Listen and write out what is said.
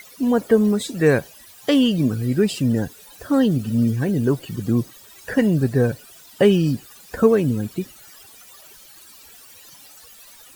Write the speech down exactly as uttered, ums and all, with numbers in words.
ꯃꯇꯝ ꯑꯁꯤꯗ ꯑꯩꯒꯤ ꯃꯍꯩꯔꯣꯏꯁꯤꯡꯅ ꯊꯥꯏꯅꯒꯤꯅꯤ ꯍꯥꯏꯅ ꯂꯧꯈꯤꯕꯗꯨ ꯈꯟꯕꯗ ꯑꯩ ꯊꯋꯥꯏ ꯅꯨꯡꯉꯥꯏꯇꯦ꯫